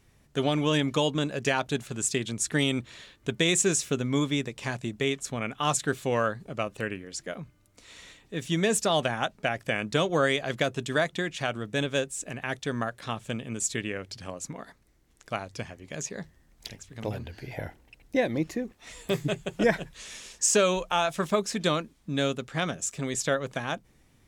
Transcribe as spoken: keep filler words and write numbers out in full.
the one William Goldman adapted for the stage and screen, the basis for the movie that Kathy Bates won an Oscar for about thirty years ago. If you missed all that back then, don't worry. I've got the director, Chad Rabinowitz, and actor Mark Coffin in the studio to tell us more. Glad to have you guys here. Thanks for coming. Glad to be here. Yeah, me too. yeah. So uh, for folks who don't know the premise, can we start with that?